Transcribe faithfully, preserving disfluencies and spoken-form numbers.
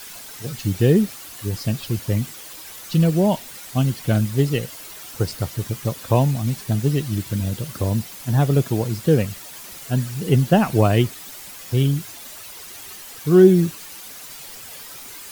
What do you do? You essentially think, do you know what? I need to go and visit chris duffield dot com, I need to go and visit youpreneur dot com and have a look at what he's doing. And in that way, he, through